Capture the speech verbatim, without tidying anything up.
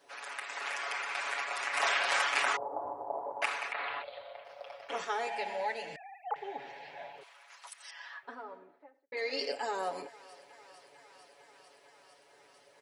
Well, hi, good morning. Um, Pastor Barry, um,